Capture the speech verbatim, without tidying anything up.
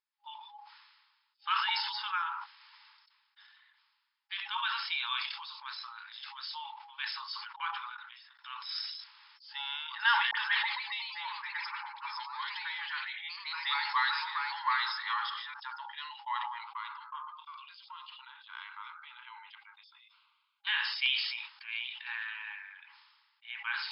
fazer isso funcionar. Então, mas assim, a gente começou, começando, a gente começou conversando sobre código, né, das... Sim, não, e também tem, tem, tem, tem essa computação quântica, e eu já vi que tem mais, mais, mais, eu acho que já estão criando um código em Python para computadores quânticos, né, já vale a pena realmente aprender isso aí. É, sim, sim, tem, é... e mais